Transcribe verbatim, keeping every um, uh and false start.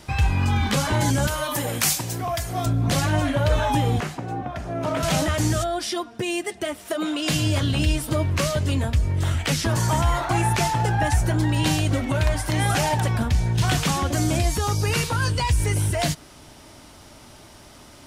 I love it, but I love it. And I know she'll be the death of me, at least no podrina. And she'll always get the best of me, the worst is yet to come. All the misery was necessary.